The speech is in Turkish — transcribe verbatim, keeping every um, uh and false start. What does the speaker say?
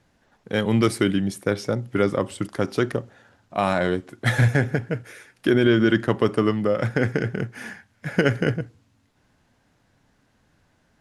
E, onu da söyleyeyim istersen. Biraz absürt kaçacak ama. Aa, evet. Genel evleri kapatalım da.